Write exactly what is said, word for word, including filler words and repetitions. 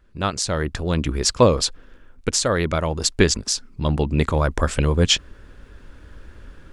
"Not sorry to lend you his clothes, but sorry about all this business," mumbled Nikolai Parfenovitch.